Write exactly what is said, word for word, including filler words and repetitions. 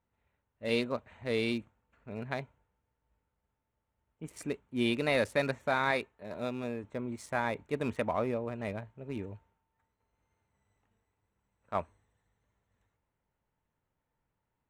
thì thì mình thấy gì cái này là center size um, trong size chứ mình sẽ bỏ vô cái này coi nó có gì không? Không.